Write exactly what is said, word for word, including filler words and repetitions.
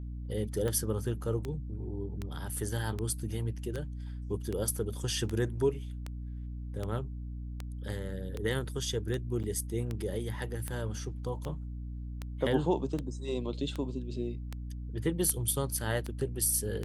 آه، بتبقى لابسه بناطيل كارجو ومعفزاها على الوسط جامد كده، وبتبقى اصلا بتخش بريد بول. تمام. آه، دايما تخش يا بريد بول يا ستينج، اي حاجه فيها مشروب طاقه. طب حلو. وفوق بتلبس ايه؟ ما قلتليش فوق بتلبس ايه؟ بتلبس قمصان ساعات، وبتلبس